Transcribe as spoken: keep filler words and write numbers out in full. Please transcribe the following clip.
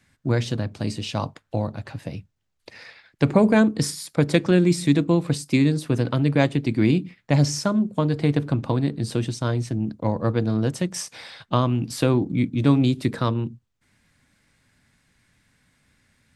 Where should I place a shop or a cafe? The program is particularly suitable for students with an undergraduate degree that has some quantitative component in social science and or urban analytics. Um, so you, you don't need to come